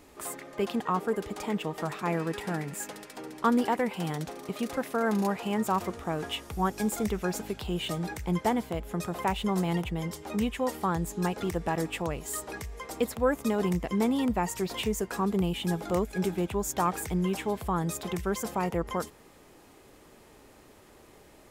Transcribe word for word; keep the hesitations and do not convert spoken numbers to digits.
they can offer the potential for higher returns. On the other hand, if you prefer a more hands-off approach, want instant diversification, and benefit from professional management, mutual funds might be the better choice. It's worth noting that many investors choose a combination of both individual stocks and mutual funds to diversify their portfolio.